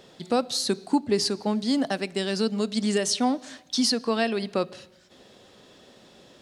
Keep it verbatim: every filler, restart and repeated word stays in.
Le hip-hop se couple et se combine avec des réseaux de mobilisation qui se corrèlent au hip-hop.